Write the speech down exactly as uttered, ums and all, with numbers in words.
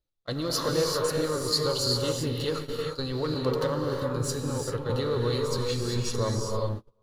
Они восхваляют как смелых государственных деятелей тех, кто невольно подкармливает ненасытного крокодила, воинствующего ислама.